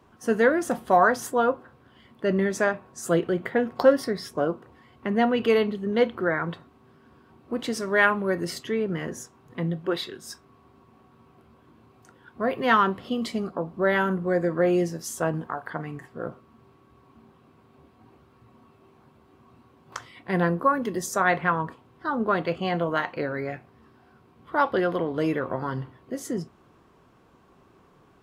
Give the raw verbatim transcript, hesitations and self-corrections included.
So there is a far slope, then there's a slightly closer slope, and then we get into the mid-ground, which is around where the stream is and the bushes. Right now I'm painting around where the rays of sun are coming through. And I'm going to decide how, how I'm going to handle that area probably a little later on. This is